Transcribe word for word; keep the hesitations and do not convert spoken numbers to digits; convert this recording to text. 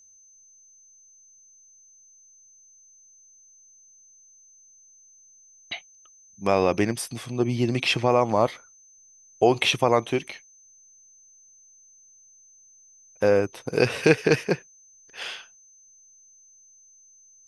Valla benim sınıfımda bir yirmi kişi falan var. on kişi falan Türk. Evet.